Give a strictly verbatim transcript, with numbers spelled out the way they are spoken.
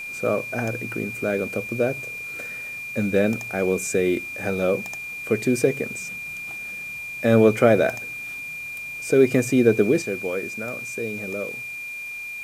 So I'll add a green flag on top of that, and then I will say hello for two seconds, and we'll try that. So we can see that the wizard boy is now saying hello.